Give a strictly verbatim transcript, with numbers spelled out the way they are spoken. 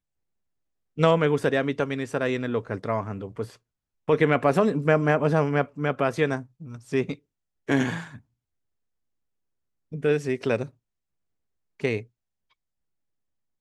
No, me gustaría a mí también estar ahí en el local trabajando, pues, porque me apasiona, me, me- o sea, me, me apasiona, sí. Entonces sí, claro. ¿Qué?